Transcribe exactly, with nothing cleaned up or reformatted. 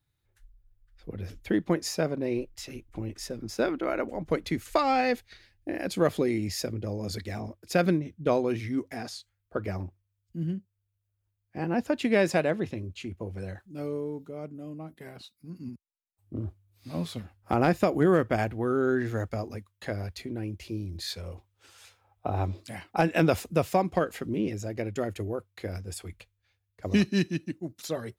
So what is it? three point seven eight, eight point seven seven divided by one point two five. That's roughly seven dollars a gallon, seven dollars U S per gallon. Mm-hmm. And I thought you guys had everything cheap over there. No, God, no, not gas. Mm-mm. Mm. No, sir. And I thought we were bad. We're about like uh, two nineteen. So, um, yeah. And, and the the fun part for me is I got to drive to work uh, this week. Come on. Sorry.